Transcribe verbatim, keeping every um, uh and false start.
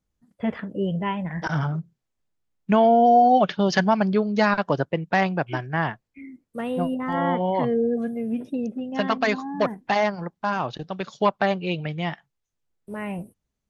เธอทำเองได้นะอ่าโนเธอฉันว่ามันยุ่งยากกว่าจะเป็นแป้งแบบนั้นน่ะไม่โนยากเธอมันเป็นวิธีที่ง่ายฉันต้องไปมาบดกแป้งหรือเปล่าฉันต้องไปคั่วแป้งเองไหมเนี่ยไม่